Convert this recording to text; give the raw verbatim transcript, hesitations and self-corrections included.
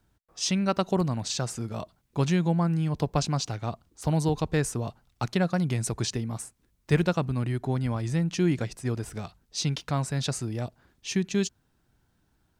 新型コロナの死者数がごじゅうごまんにんを突破しましたが、その増加ペースは明らかに減速しています。デルタ株の流行には依然注意が必要ですが、新規感染者数や集中